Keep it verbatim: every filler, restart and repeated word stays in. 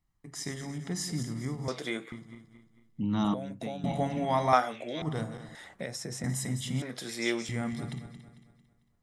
que seja um empecilho, viu, Rodrigo? Não, como, como, como a largura é sessenta centímetros e o diâmetro do